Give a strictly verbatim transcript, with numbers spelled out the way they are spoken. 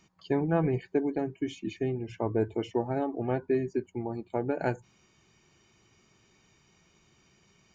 که اونم ریخته بودن تو شیشه نوشابه تا شوهرم اومد بریزه تو ماهیتابه از